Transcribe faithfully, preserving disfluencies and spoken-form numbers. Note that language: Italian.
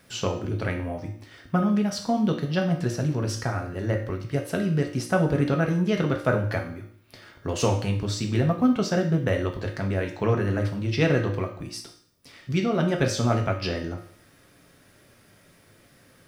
sobrio tra i nuovi, ma non vi nascondo che già mentre salivo le scale dell'Apple di Piazza Liberty stavo per ritornare indietro per fare un cambio. Lo so che è impossibile, ma quanto sarebbe bello poter cambiare il colore dell'iPhone dieci R dopo l'acquisto. Vi do la mia personale pagella.